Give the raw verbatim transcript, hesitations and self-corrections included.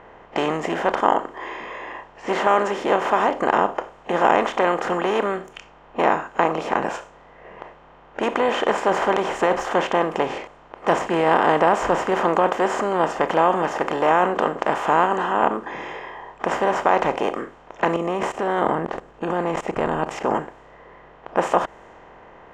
denen sie vertrauen. Sie schauen sich ihr Verhalten ab, ihre Einstellung zum Leben, ja, eigentlich alles. Biblisch ist das völlig selbstverständlich, dass wir all das, was wir von Gott wissen, was wir glauben, was wir gelernt und erfahren haben, dass wir das weitergeben an die nächste und übernächste Generation. Das ist auch